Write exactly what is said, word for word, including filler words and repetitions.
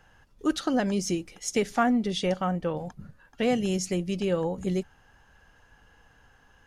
Outre la musique, Stéphane de Gérando réalise les vidéos et les